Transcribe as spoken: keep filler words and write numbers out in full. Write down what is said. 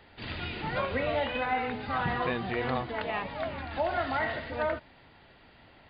Arena driving trials. Yeah. Owner Marcia